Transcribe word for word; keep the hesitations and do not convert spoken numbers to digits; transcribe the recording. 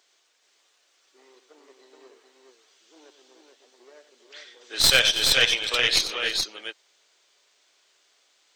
This session is taking place in the midst